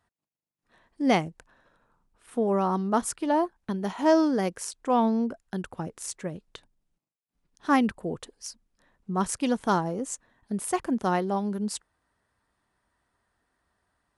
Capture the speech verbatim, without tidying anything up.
Leg. Forearm muscular and the whole leg strong and quite straight. Hindquarters. Muscular thighs and second thigh long and straight.